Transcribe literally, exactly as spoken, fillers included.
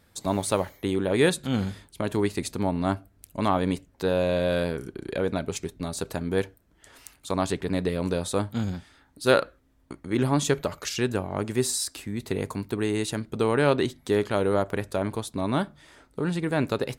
han også har vært i juli-august, mm. som er de to viktigste månedene. Og nå er vi midt, jeg vet nær på slutten av september, så han har sikkert en idé om det også. Mm. Så ville han kjøpt aksjer i dag hvis Q tre kom til å bli kjempedårlig, og det ikke klarer å være på rett vei med kostnadene? Da vil han sikkert vente til